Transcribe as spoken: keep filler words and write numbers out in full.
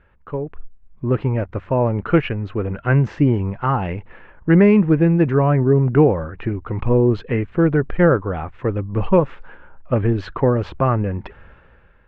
Cope, looking at the fallen cushions with an unseeing eye, remained within the drawing-room door to compose a further paragraph for the behoof of his correspondent.